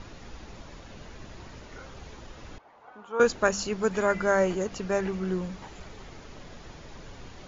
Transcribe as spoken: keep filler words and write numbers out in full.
джой спасибо дорогая я тебя люблю